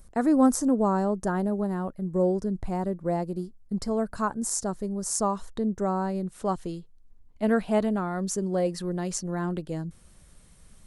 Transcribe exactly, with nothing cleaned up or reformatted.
Every once in a while Dinah went out and rolled and patted Raggedy until her cotton stuffing was soft and dry and fluffy, and her head and arms and legs were nice and round again.